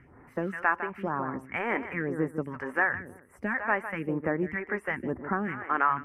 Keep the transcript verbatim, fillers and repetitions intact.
show-stopping flowers, and irresistible desserts. Start by saving thirty-three percent with Prime on all